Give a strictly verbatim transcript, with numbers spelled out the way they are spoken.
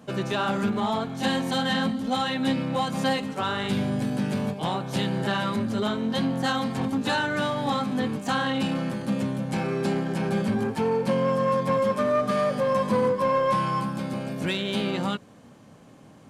The Jarramontes unemployment was a crime, marching down to London town from Jarrow on the Tyne. Three hundred